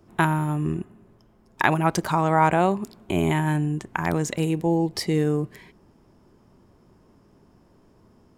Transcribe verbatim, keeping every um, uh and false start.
Um, I went out to Colorado, and I was able to